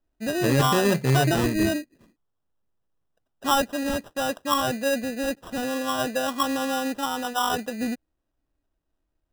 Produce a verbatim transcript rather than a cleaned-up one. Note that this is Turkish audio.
Cartoon Network vardı, Disney Channel vardı, Hannah Montana vardı.